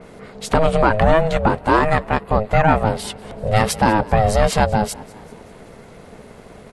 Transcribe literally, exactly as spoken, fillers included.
Estamos numa grande batalha para conter o avanço. Nesta presença das